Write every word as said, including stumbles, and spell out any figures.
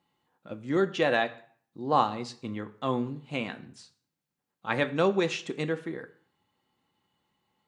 of your Jeddak lies in your own hands. I have no wish to interfere.